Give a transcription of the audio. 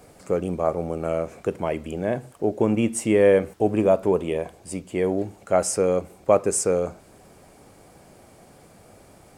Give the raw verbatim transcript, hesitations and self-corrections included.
limba română cât mai bine. O condiție obligatorie, zic eu, ca să poate să